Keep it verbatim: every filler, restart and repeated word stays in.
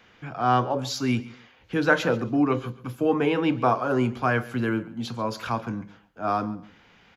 Um, obviously, he was actually at the Bulldogs before Manly, but only played through their New South Wales Cup and um,